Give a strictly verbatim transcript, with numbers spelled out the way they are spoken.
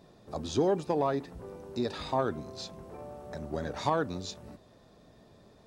absorbs the light, it hardens. And when it hardens,